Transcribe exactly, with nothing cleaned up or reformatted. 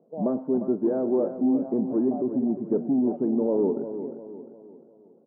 más fuentes de agua y en proyectos significativos e innovadores.